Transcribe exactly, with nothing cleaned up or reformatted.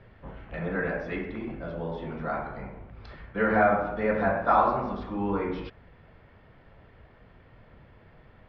and internet safety, as well as human trafficking. There have, they have had thousands of school-aged